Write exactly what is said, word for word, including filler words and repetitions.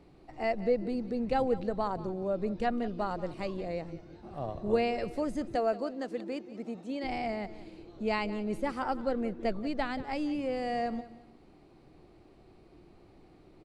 بنجود لبعض وبنكمل بعض الحقيقه يعني. آه. وفرصه تواجدنا في البيت بتدينا يعني مساحه اكبر من التجويد عن اي